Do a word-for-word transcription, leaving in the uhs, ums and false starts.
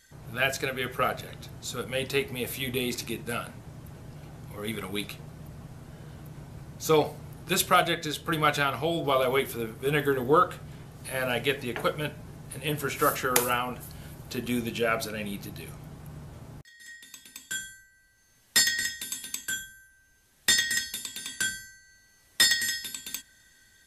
And that's going to be a project, so it may take me a few days to get done, or even a week. So this project is pretty much on hold while I wait for the vinegar to work and I get the equipment and infrastructure around to do the jobs that I need to do.